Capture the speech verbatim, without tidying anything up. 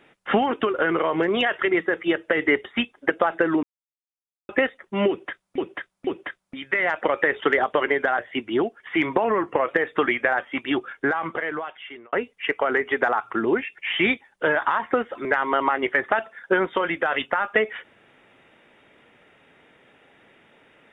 Furtul în România trebuie să fie pedepsit de toată lumea. Protest mut, mut, mut. Ideea protestului a pornit de la Sibiu, simbolul protestului de la Sibiu l-am preluat și noi și colegii de la Cluj și uh, astăzi ne-am manifestat în solidaritate